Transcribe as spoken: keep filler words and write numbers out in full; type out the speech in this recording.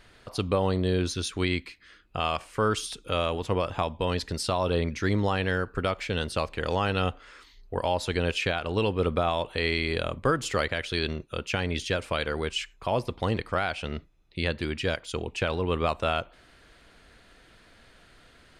Lots of Boeing news this week. Uh, first, uh, we'll talk about how Boeing's consolidating Dreamliner production in South Carolina. We're also going to chat a little bit about a uh, bird strike, actually, in a Chinese jet fighter, which caused the plane to crash and he had to eject. So we'll chat a little bit about that.